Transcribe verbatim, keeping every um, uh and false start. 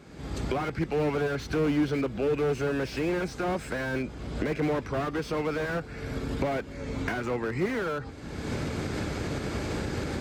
A lot of people over there still using the bulldozer machine and stuff and making more progress over there. But as over here,